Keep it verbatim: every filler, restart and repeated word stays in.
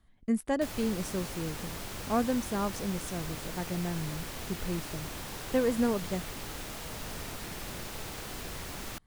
instead of being associated or themselves in the service of Agamemnon who praised them. There is no objective.